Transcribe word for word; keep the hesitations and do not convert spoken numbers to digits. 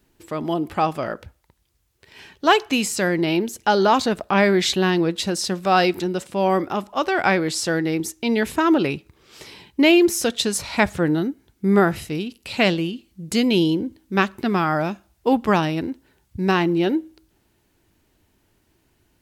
from one proverb. Like these surnames, a lot of Irish language has survived in the form of other Irish surnames in your family. Names such as Heffernan, Murphy, Kelly, Dineen, McNamara, O'Brien, Mannion,